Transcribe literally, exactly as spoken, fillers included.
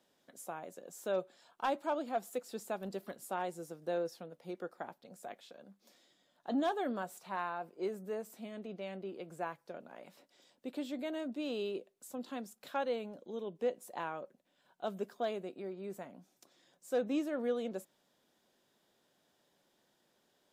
sizes. So I probably have six or seven different sizes of those from the paper crafting section. Another must-have is this handy-dandy X-Acto knife, because you're going to be sometimes cutting little bits out of the clay that you're using. So these are really into